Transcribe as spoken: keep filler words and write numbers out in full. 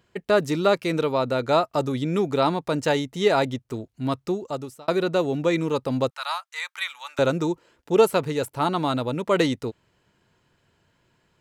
ಬೆಟ್ಟ ಜಿಲ್ಲಾ ಕೇಂದ್ರವಾದಾಗ ಅದು ಇನ್ನೂ ಗ್ರಾಮ ಪಂಚಾಯಿತಿಯೇ ಆಗಿತ್ತು ಮತ್ತು ಅದು ಸಾವಿರದ ಒಂಬೈನೂರ ತೊಂಬತ್ತರ ಏಪ್ರಿಲ್ ಒಂದರಂದು ಪುರಸಭೆಯ ಸ್ಥಾನಮಾನವನ್ನು ಪಡೆಯಿತು.